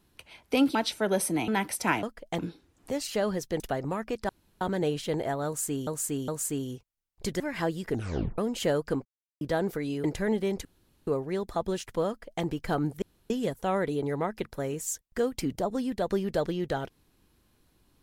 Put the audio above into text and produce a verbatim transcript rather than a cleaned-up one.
Thank you much for listening. Next time. And this show has been by Market Domination L L C. L C L C to discover how you can have your own show completely done for you and turn it into a real published book and become the, the authority in your marketplace. Go to w w w dot